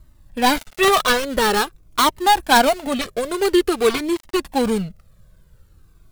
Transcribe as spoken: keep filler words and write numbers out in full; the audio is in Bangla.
রাষ্ট্রীয় আইন দ্বারা আপনার কারণগুলি অনুমোদিত বলে নিশ্চিত করুন।